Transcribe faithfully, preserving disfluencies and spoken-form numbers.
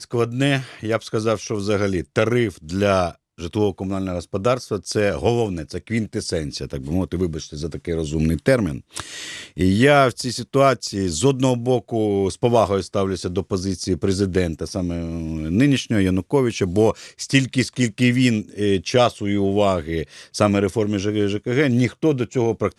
складне. Я б сказав, що взагалі тариф для житлово-комунального господарства – це головне, це квінтесенція, так би мовити, вибачте за такий розумний термін. І я в цій ситуації з одного боку з повагою ставлюся до позиції президента, саме нинішнього Януковича, бо стільки, скільки він часу і уваги саме реформі ЖКГ, ніхто до цього практично